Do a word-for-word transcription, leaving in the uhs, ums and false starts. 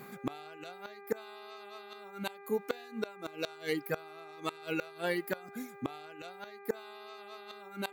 Malaika, nakupenda malaika, malaika, malaika.